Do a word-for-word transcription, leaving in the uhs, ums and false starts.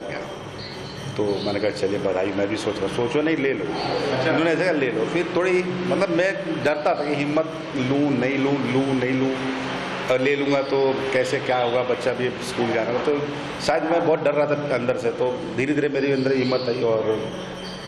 तो मैंने कहा चलिए बधाई, मैं भी सोच रहा सोचो नहीं ले लो। उन्होंने ऐसा ले लो। फिर थोड़ी मतलब मैं डरता था कि हिम्मत लूँ नहीं लूँ लूँ नहीं लूँ और ले लूँगा तो कैसे क्या होगा, बच्चा भी स्कूल जाना, तो शायद मैं बहुत डर रहा था अंदर से। तो धीरे धीरे मेरे अंदर हिम्मत आई और